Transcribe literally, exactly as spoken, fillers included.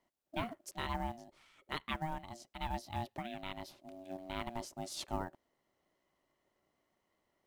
Yeah, it's not everyone. Not everyone is, and it was it was pretty unanimous, unanimously scored.